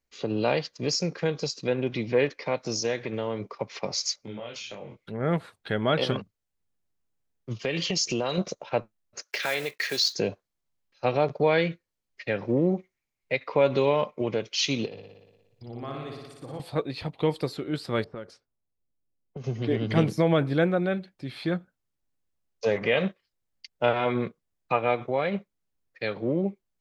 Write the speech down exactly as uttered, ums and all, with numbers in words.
vielleicht wissen könntest, wenn du die Weltkarte sehr genau im Kopf hast. Mal schauen. Ja, okay, mal schauen. Ähm, welches Land hat keine Küste? Paraguay, Peru, Ecuador oder Chile? Oh Mann, ich, gehofft, ich habe gehofft, dass du Österreich sagst. Okay, kannst du nochmal die Länder nennen? Die vier? Sehr gern. Ähm, Paraguay, Peru,